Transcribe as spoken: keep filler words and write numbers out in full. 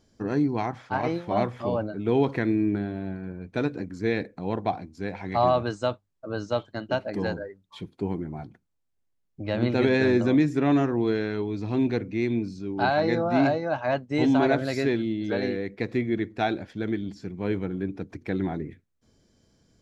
ايوه، عارفه عارفه ايوه هو عارفه، ده. اللي هو كان ثلاث اجزاء او اربع اجزاء حاجه اه كده. بالظبط بالظبط، كان تلات اجزاء شفتهم تقريبا. شفتهم يا معلم. جميل طب جدا ذا هو. ميز رانر وذا هانجر جيمز والحاجات ايوه دي، ايوه، الحاجات دي هم صراحه جميله نفس جدا بالنسبه لي. الكاتيجوري بتاع الافلام السرفايفر اللي انت بتتكلم عليها.